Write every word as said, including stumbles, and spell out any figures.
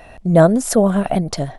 None saw her enter.